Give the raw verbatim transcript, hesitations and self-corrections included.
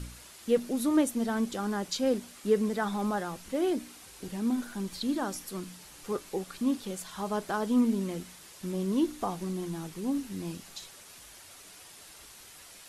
եւ ուզում ես նրան ճանաչել եւ նրա համար ապրել, ուրեմն խնդրիր Աստծուն, որ օգնի քեզ հավատարիմ լինել մենիկ պահ ունենալու մեջ։